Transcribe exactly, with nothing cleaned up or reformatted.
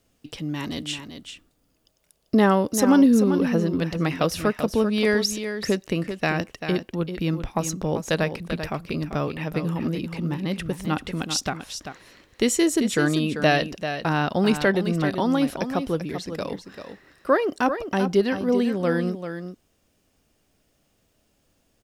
can manage. manage. Now, now, someone who someone hasn't who been to my house for a couple of years, years could think could that, think that it would it be impossible, impossible that I could be talking, talking about having a home that you can manage with not too much stuff. Much stuff. This is a, this journey, is a journey that uh, only started, uh, only started in my own life a couple of years ago. Years ago. Growing up, Growing up I didn't I really didn't learn, learn